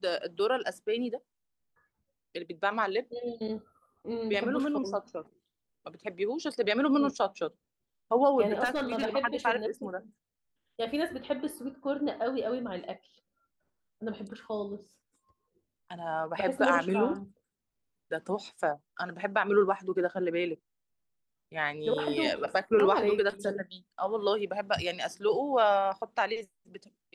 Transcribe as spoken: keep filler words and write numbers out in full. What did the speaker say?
الذره الاسباني ده اللي بيتباع مع اللب، بيعملوا منه شطشط. ما بتحبيهوش؟ اصل بيعملوا منه شطشط هو والبتاع يعني الطويل اللي محدش عارف اسمه ده. يعني في ناس بتحب السويت كورن قوي قوي مع الاكل، انا ما بحبوش خالص. انا بحب اعمله، ده تحفه. انا بحب اعمله لوحده كده، خلي بالك يعني باكله لوحده كده اتسلى بيه. اه والله بحب يعني اسلقه واحط عليه